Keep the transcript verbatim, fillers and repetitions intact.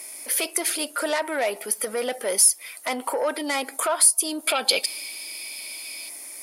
effectively collaborate with developers and coordinate cross-team projects.